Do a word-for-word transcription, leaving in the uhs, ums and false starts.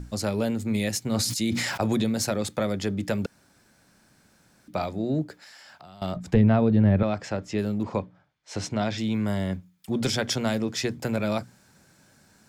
ozaj len v miestnosti a budeme sa rozprávať, že by tam dal pavúk. A v tej návodenej relaxácii jednoducho sa snažíme udržať čo najdlhšie ten relax